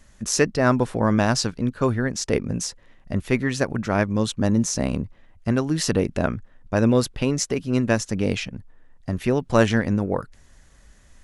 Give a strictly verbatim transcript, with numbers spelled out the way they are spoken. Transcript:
I'd sit down before a mass of incoherent statements and figures that would drive most men insane and elucidate them by the most painstaking investigation, and feel a pleasure in the work.